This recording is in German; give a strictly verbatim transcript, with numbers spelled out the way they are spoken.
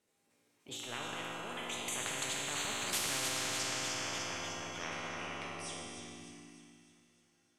Ich glaube, ohne Pizza könnte ich überhaupt nicht laufen.